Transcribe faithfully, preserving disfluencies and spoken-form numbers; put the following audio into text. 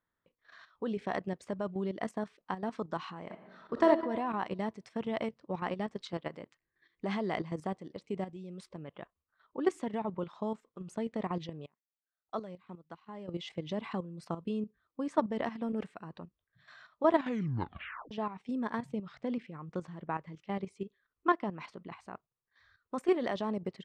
واللي فقدنا بسببه للأسف آلاف الضحايا، وترك وراه عائلات تفرقت وعائلات تشردت. لهلأ الهزات الارتدادية مستمرة، ولسه الرعب والخوف مسيطر على الجميع. الله يرحم الضحايا ويشفي الجرحى والمصابين ويصبر أهلهم ورفقاتهم. ورا هاي المرجع في مآسي مختلفة عم تظهر بعد هالكارثة ما كان محسوب لحساب. مصير الأجانب بتركيا